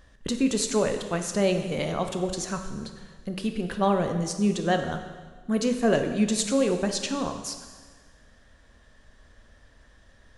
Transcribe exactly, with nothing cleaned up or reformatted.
But if you destroy it by staying here after what has happened, and keeping Clara in this new dilemma, my dear fellow, you destroy your best chance.